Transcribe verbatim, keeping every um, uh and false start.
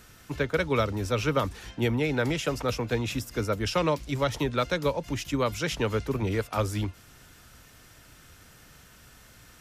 regularnie zażywa. Niemniej na miesiąc naszą tenisistkę zawieszono i właśnie dlatego opuściła wrześniowe turnieje w Azji.